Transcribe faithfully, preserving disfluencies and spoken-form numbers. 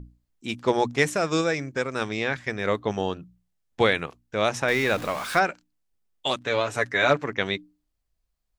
Y como que esa duda interna mía generó como un, bueno, ¿te vas a ir a trabajar o te vas a quedar? Porque a mí